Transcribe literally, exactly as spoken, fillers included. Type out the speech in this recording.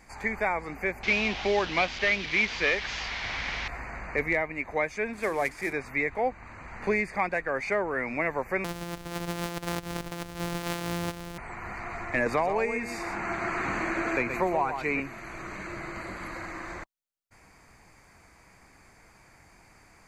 two thousand fifteen Ford Mustang V six. If you have any questions or like to see this vehicle, please contact our showroom. One of our friendly. And as always, thanks for watching.